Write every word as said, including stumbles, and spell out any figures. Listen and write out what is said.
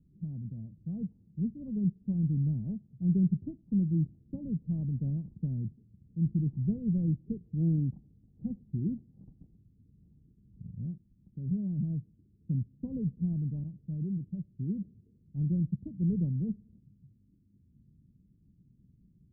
carbon dioxide. And this is what I'm going to try and do now. I'm going to put some of the solid carbon dioxide into this very, very thick-walled test tube. Right. So here I have some solid carbon dioxide in the test tube. I'm going to put the lid on this